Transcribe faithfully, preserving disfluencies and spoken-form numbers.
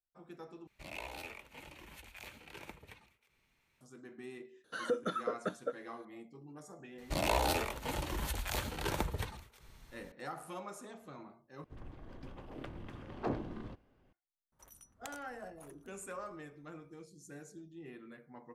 porque tá todo se você beber, se você brigar, se você pegar alguém, todo mundo vai saber. Hein? É, é a fama sem a fama. É o... Ai, ai, ai, o cancelamento, mas não tem o sucesso e o dinheiro, né? Como a